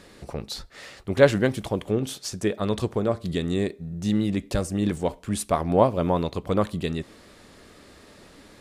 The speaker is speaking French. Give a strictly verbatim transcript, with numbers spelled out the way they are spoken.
compte. Donc là, je veux bien que tu te rendes compte, c'était un entrepreneur qui gagnait dix mille, quinze mille, voire plus par mois, vraiment un entrepreneur qui gagnait